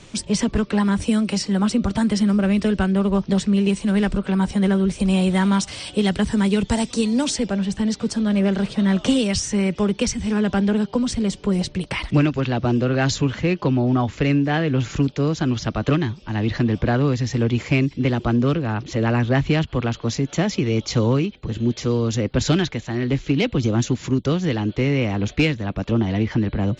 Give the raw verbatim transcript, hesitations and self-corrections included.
Esa proclamación, que es lo más importante, ese nombramiento del Pandorgo dos mil diecinueve, la proclamación de la Dulcinea y Damas en la Plaza Mayor. Para quien no sepa, nos están escuchando a nivel regional, ¿qué es? Eh, ¿Por qué se celebra la Pandorga? ¿Cómo se les puede explicar? Bueno, pues la Pandorga surge como una ofrenda de los frutos a nuestra patrona, a la Virgen del Prado. Ese es el origen de la Pandorga. Se da las gracias por las cosechas y de hecho hoy, pues muchas eh, personas que están en el desfile pues llevan sus frutos delante de, a los pies de la patrona, de la Virgen del Prado.